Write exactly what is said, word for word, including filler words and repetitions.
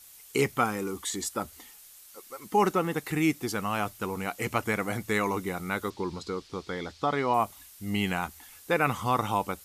epäilyksistä. Pohditaan niitä kriittisen ajattelun ja epäterveen teologian näkökulmasta, jotka teille tarjoaa minä, teidän harhaopettaja